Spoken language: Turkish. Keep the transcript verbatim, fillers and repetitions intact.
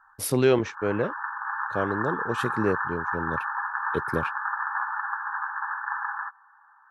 Asılıyormuş böyle karnından. O şekilde yapılıyormuş onlar. Etler.